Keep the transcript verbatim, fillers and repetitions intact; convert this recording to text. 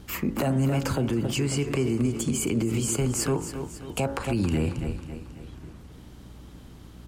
fut un des maîtres de Giuseppe de Nettis et de Vincenzo Caprile.